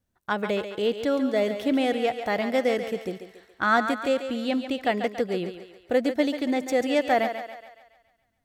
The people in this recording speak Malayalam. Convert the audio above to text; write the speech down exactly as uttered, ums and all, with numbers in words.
അവിടെ ഏറ്റവും ദൈർഘ്യമേറിയ തരംഗദൈർഘ്യത്തിൽ ആദ്യത്തെ പി എം ടി കണ്ടെത്തുകയും പ്രതിഫലിക്കുന്ന ചെറിയ തര